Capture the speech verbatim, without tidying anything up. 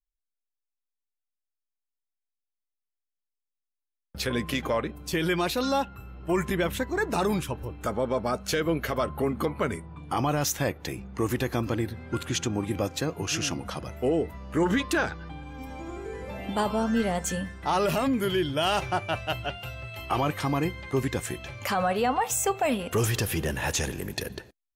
ছেলে কি করে? ছেলে মাশাআল্লাহ পোল্ট্রি ব্যবসা করে দারুণ সফল। তা বাবা বাচ্চা এবং খাবার কোন কোম্পানির? আমার আস্থা একটাই, প্রভিটা কোম্পানির উৎকৃষ্ট মুরগির বাচ্চা ও সুষম খাবার। ও প্রভিটা? বাবা আমি রাজি। আলহামদুলিল্লাহ। আমার খামারে প্রভিটা ফিড। খামারি আমার super hit. প্রভিটা feed and hatchery limited.